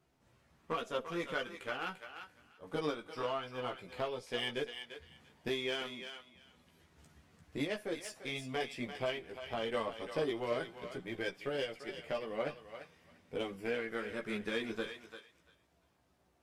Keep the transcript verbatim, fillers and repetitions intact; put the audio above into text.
Right, so I've clear coated the car. I've got to let it dry and then I can colour sand it. The um, the efforts in matching paint have paid off. I'll tell you what, it took me about three hours to get the colour right, but I'm very, very happy indeed with it.